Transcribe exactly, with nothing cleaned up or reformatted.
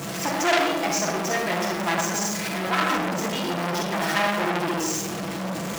Factoring exorbitant rental prices and lack of utility energy at high rate rates.